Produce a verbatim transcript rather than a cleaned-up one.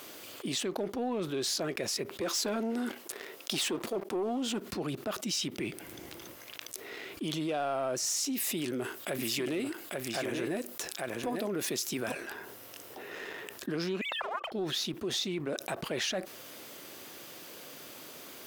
Il se compose de cinq à sept personnes qui se proposent pour y participer. Il y a six films à visionner, à visionner à la Jeunette pendant le festival. Le jury trouve, si possible, après chaque